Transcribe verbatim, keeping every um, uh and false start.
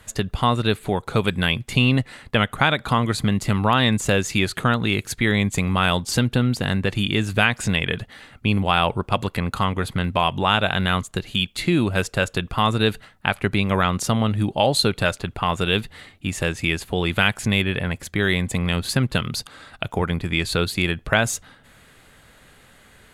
tested positive for COVID nineteen. Democratic Congressman Tim Ryan says he is currently experiencing mild symptoms and that he is vaccinated. Meanwhile, Republican Congressman Bob Latta announced that he too has tested positive after being around someone who also tested positive. He says he is fully vaccinated and experiencing no symptoms. According to the Associated Press,